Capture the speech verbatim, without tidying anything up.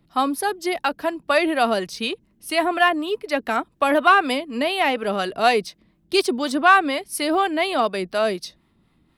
हमसब जे एखन पढ़ि रहल छी से हमरा नीक जकाँ पढ़बामे नहि आबि रहल अछि, किछु बुझबामे सेहो नहि अबैत अछि।